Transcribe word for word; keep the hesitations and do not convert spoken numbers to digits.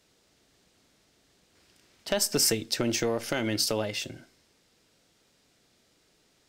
Test the seat to ensure a firm installation.